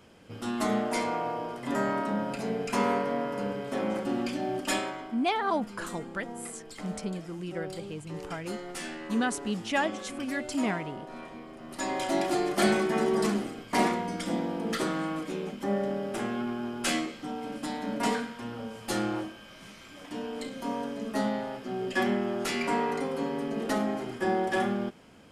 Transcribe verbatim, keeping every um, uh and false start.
Now, culprits, continued the leader of the hazing party, you must be judged for your temerity.